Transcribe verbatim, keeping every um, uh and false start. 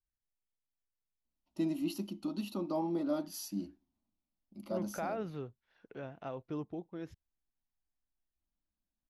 Tendo em vista que todos estão dando o melhor de si em cada No série. caso, é, ah, pelo pouco conhecimento